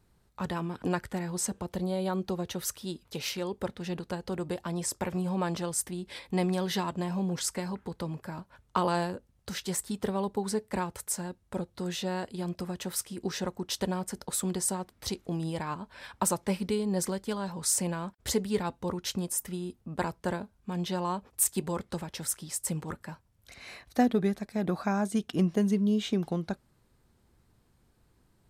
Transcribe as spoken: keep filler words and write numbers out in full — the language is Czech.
Adam, na kterého se patrně Jan Tovačovský těšil, protože do této doby ani z prvního manželství neměl žádného mužského potomka, ale to štěstí trvalo pouze krátce, protože Jan Tovačovský už roku čtrnáct osmdesát tři umírá a za tehdy nezletilého syna přebírá poručnictví bratr manžela Ctibor Tovačovský z Cimburka. V té době také dochází k intenzivnějším kontaktům